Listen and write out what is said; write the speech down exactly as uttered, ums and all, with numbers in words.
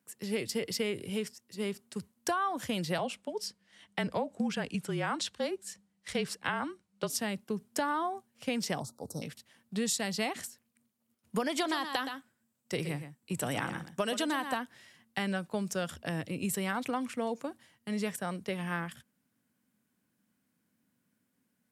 Ze, ze, ze, heeft, ze heeft totaal geen zelfspot. En ook hoe zij Italiaans spreekt, geeft aan dat zij totaal geen zelfspot heeft. Dus zij zegt buona giornata tegen, tegen Italianen. Italianen. Buona giornata. En dan komt er uh, een Italiaans langslopen. En die zegt dan tegen haar: